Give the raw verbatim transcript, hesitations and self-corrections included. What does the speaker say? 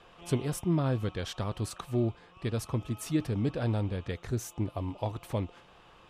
Zum ersten Mal wird der Status quo, der das komplizierte Miteinander der Christen am Ort von